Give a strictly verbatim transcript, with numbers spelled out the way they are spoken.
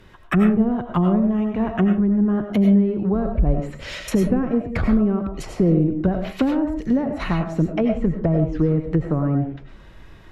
Anger, our own anger, anger in the ma- in the workplace. So that is coming up soon. But first, let's have some Ace of Base with the sign.